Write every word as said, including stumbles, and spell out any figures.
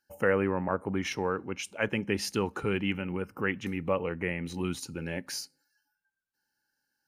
fairly remarkably short, which I think they still could, even with great Jimmy Butler games, lose to the Knicks.